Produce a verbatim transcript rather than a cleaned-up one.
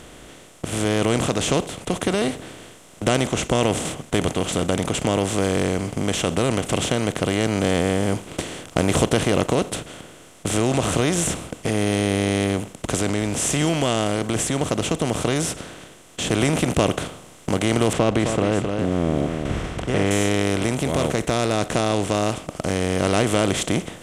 ורואים חדשות תוך כדי. דני קושמרוב, די בטוח שזה דני קושמרוב משדר, מפרשן, מקריין, אני חותך ירקות, והוא מכריז, כזה מין סיום, לסיום החדשות הוא מכריז שלינקין פארק מגיעים להופעה בישראל. לינקין פארק הייתה להקה אהובה עליי ועל אשתי.